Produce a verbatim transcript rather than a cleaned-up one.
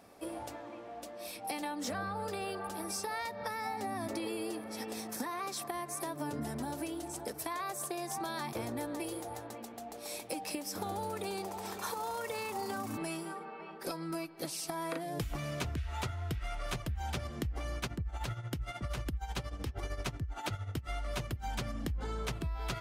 And I'm drowning inside melodies, flashbacks of our memories. The past is my enemy. It keeps holding, holding on me. Come break the silence.